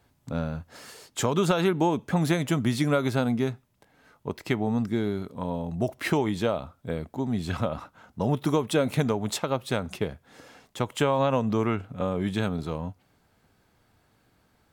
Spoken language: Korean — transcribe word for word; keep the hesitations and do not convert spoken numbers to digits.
네. 저도 사실 뭐 평생 좀 미지근하게 사는 게 어떻게 보면 그, 어, 목표이자, 예, 꿈이자 너무 뜨겁지 않게 너무 차갑지 않게 적정한 온도를 어, 유지하면서